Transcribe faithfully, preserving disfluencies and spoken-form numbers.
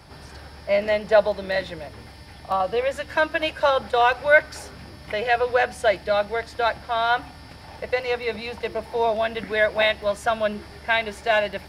and then double the measurement. Uh, there is a company called Dogworks. They have a website, dogworks dot com. If any of you have used it before, wondered where it went, well, someone kind of started to